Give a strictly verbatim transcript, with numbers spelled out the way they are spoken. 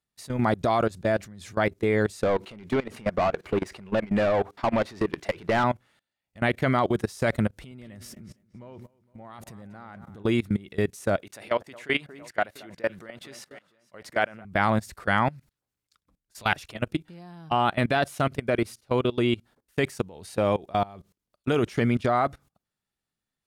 assume my daughter's bedroom is right there. So can you do anything about it, please? Can you let me know how much is it to take it down? And I come out with a second opinion, and more, more often than not, believe me, it's uh, it's a healthy tree. It's got a few dead branches, or it's got an unbalanced crown slash canopy. Yeah. Uh, and that's something that is totally fixable. So a uh, little trimming job,